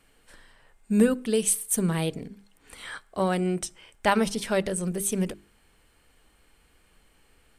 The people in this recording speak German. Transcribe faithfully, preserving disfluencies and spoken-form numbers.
möglichst zu meiden. Und da möchte ich heute so ein bisschen mit